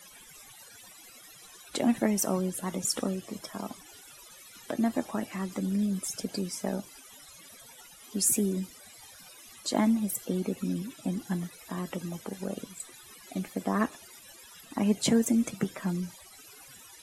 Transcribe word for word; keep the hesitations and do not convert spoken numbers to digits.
Jennifer has always had a story to tell, but never quite had the means to do so. You see, Jen has aided me in unfathomable ways, and for that, I had chosen to become